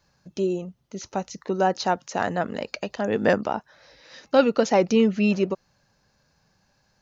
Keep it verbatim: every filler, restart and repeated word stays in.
day in this particular chapter, and I'm like, I can't remember. Not because I didn't read it, but